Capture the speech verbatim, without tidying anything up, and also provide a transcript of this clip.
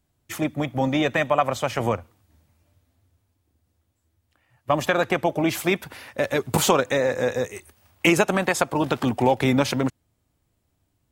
Filipe, muito bom dia. Tem a palavra, se faz favor. Vamos ter daqui a pouco o Luís Filipe. Uh, uh, professor, uh, uh, é exatamente essa pergunta que lhe coloco e nós sabemos